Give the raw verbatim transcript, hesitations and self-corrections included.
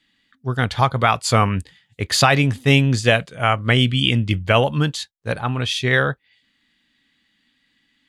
We're going to talk about some exciting things that uh, may be in development that I'm going to share.